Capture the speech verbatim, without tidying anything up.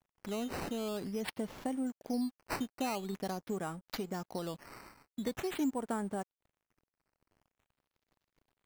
Plus, este felul cum citeau literatura cei de acolo. De ce este importantă